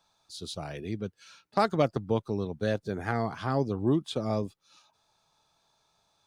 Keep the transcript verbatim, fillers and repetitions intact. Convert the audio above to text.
society. But talk about the book a little bit and how, how the roots of